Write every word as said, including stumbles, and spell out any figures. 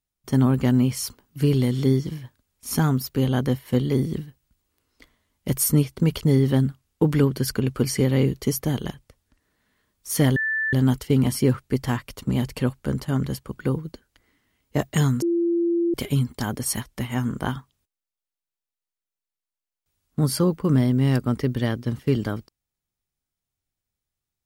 En organism ville liv, samspelade för liv. Ett snitt med kniven och blodet skulle pulsera ut istället. Cellerna tvingas ge upp i takt med att kroppen tömdes på blod. Jag önskar att jag inte hade sett det hända. Hon såg på mig med ögon till bredden fyllda av